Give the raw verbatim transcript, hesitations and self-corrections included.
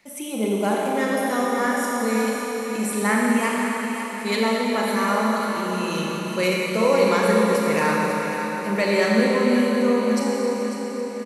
Sí, el lugar que me ha gustado más fue Islandia. Fui el año pasado y fue todo y más de lo que esperaba. En realidad muy bonito, muchas